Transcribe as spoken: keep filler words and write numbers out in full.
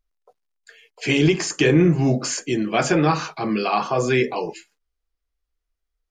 Felix Genn wuchs in Wassenach am Laacher See auf.